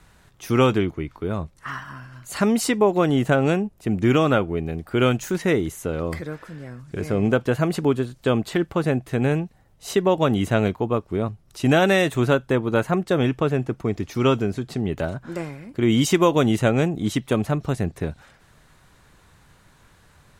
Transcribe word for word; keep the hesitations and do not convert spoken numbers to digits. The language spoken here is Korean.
줄어들고 있고요. 아. 삼십억 원 이상은 지금 늘어나고 있는 그런 추세에 있어요. 그렇군요. 그래서 네. 응답자 삼십오 점 칠 퍼센트는 십억 원 이상을 꼽았고요. 지난해 조사 때보다 삼 점 일 퍼센트포인트 줄어든 수치입니다. 네. 그리고 이십억 원 이상은 이십 점 삼 퍼센트.